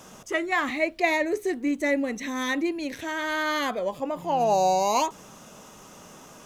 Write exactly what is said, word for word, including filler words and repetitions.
ฉันอยากให้แกรู้สึกดีใจเหมือนฉันที่มีค่าแบบว่าเขามาขอ